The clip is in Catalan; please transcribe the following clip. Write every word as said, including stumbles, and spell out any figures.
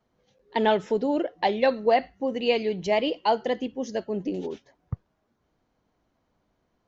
En el futur, el lloc web podria allotjar-hi altre tipus de contingut.